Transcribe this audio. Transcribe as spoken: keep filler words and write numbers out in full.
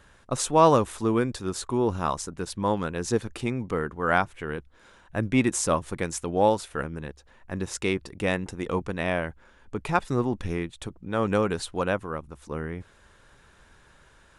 A swallow flew into the schoolhouse at this moment as if a kingbird were after it, and beat itself against the walls for a minute, and escaped again to the open air, but Captain Littlepage took no notice whatever of the flurry.